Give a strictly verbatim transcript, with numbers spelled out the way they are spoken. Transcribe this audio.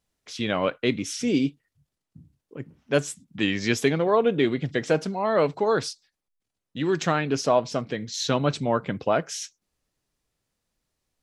you know, A B C, like that's the easiest thing in the world to do. We can fix that tomorrow. Of course. You were trying to solve something so much more complex